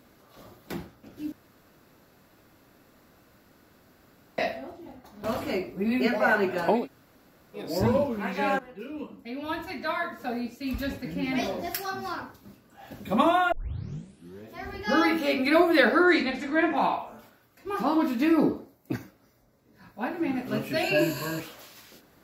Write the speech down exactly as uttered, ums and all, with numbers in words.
Okay, everybody got it. What are you doing? He wants it dark so you see just the candle. Wait, just one more. Come on! There we go. Hurry, Caden, get over there. Hurry, next to Grandpa. Come on. Tell him what to do. Wait a minute, let's see.